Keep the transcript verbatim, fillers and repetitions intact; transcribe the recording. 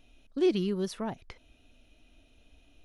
Liddy was right.